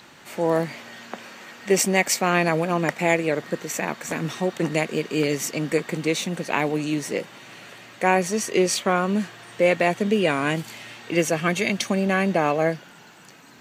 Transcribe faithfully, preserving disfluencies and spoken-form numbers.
For this next find, I went on my patio to put this out because I'm hoping that it is in good condition because I will use it. Guys, this is from Bed Bath and Beyond. It is one hundred twenty-nine dollars.